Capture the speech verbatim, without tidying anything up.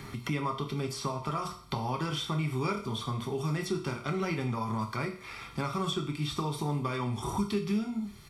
Die tema tot en met Saterdag, daders van die woord. Ons gaan vanoggend net so ter inleiding daarna kyk. En dan gaan ons so 'n bietjie stil staan by om goed te doen